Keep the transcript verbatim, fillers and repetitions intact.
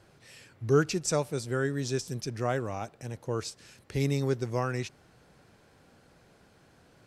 Birch itself is very resistant to dry rot, and of course painting with the varnish